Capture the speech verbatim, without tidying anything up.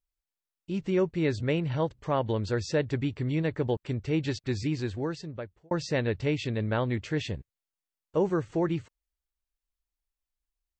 Ethiopia's main health problems are said to be communicable, contagious diseases worsened by poor sanitation and malnutrition. Over forty